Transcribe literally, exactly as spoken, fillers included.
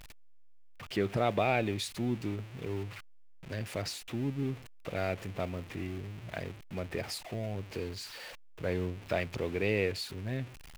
Porque eu trabalho, eu estudo, eu, né, faço tudo para tentar manter, manter as contas, para eu estar em progresso, né?